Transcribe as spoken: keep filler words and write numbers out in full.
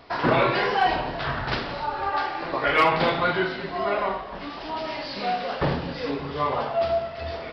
Ok, andiamo a mangiare il